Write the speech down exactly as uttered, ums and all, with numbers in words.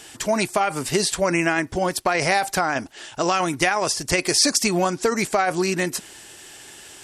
twenty-five of his twenty-nine points by halftime, allowing Dallas to take a sixty-one thirty-five lead into